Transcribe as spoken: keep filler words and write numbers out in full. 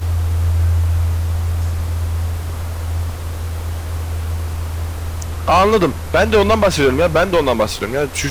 Anladım. Ben de ondan bahsediyorum ya. Ben de ondan bahsediyorum ya. Şu